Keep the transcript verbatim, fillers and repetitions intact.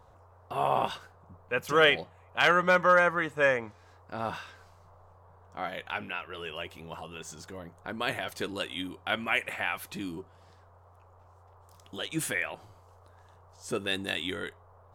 Oh, that's devil. Right. I remember everything. Uh, all right, I'm not really liking how this is going. I might have to let you, I might have to let you fail so then that you're